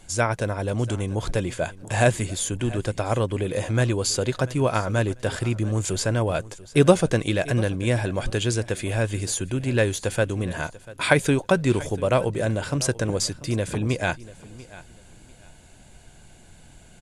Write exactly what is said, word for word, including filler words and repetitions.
موزعة على مدن مختلفة. هذه السدود تتعرض للإهمال والسرقة وأعمال التخريب منذ سنوات، إضافة إلى أن المياه المحتجزة في هذه السدود لا يستفاد منها، حيث يقدر خبراء بأن خمسة وستين بالمئة